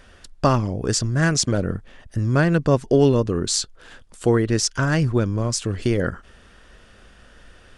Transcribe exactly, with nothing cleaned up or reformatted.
Bow is a man's matter, and mine above all others, for it is I who am master here.